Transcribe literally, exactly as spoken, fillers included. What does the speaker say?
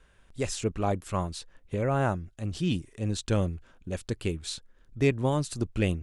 "Yes," replied Franz, "here I am," and he, in his turn, left the caves. They advanced to the plain.